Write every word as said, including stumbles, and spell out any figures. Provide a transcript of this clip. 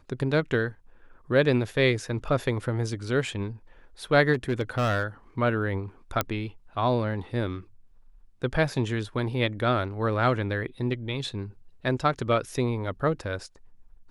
The conductor, red in the face and puffing from his exertion, swaggered through the car, muttering, "Puppy, I'll learn him." The passengers, when he had gone, were loud in their indignation, and talked about singing a protest.